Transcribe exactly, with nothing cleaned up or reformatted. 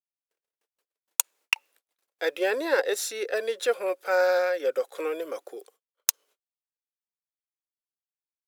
Aduane a esi ani gye ho paa yɛ dɔkono ne mako.